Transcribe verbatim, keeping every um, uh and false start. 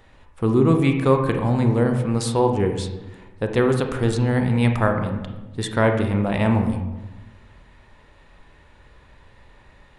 For Ludovico could only learn from the soldiers that there was a prisoner in the apartment described to him by Emily.